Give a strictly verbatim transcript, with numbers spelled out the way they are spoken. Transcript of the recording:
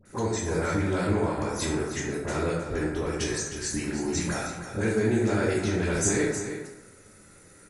Considerabil la noua pasiune occidentală pentru acest stil muzical. Revenind la Ingenerație,